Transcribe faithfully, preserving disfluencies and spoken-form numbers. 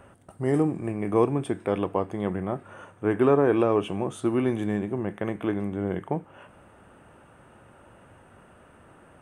மேலும் நீங்கள் கவர்மெண்ட் செக்டாரில் பார்த்தீங்க அப்படின்னா ரெகுலராக எல்லா வருஷமும் சிவில் இன்ஜினியரிங்கும் மெக்கானிக்கல் இன்ஜினியரிங்கும்